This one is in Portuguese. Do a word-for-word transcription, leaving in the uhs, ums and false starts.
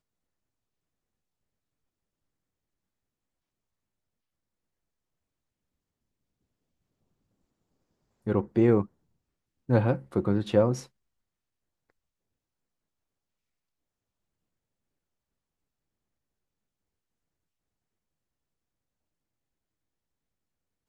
Europeu. Aham, foi contra o Chelsea.